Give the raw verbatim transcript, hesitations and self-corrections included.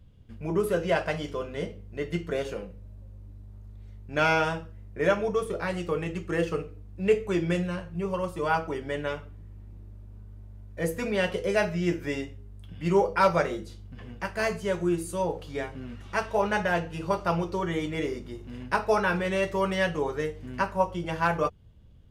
mundu ucio thia akanyitwo ni ni depression na rira mundu ucio anyitwo ni depression ni kwimena ni uhoro ucio wa kwimena esteem yake igathie thi below average mm -hmm. akajia gwicokia mm -hmm. akona ndangihota muturire-ini ringi mm -hmm. akona amenetwo ni andu othe mm -hmm. akokinya handu